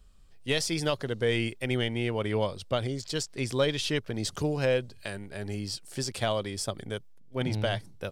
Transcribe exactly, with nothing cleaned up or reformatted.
Yes, he's not going to be anywhere near what he was, but he's just his leadership and his cool head and, and his physicality is something that when he's mm. back, that